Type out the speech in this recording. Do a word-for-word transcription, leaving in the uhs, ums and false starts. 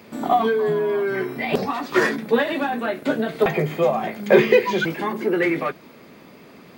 Oh, no. Plastering. Ladybug's like putting up the... I can fly. Just, you can't see the ladybug.